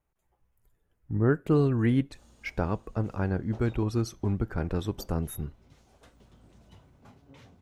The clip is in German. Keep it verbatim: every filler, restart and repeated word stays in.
Myrtle Reed starb an einer Überdosis unbekannter Substanzen.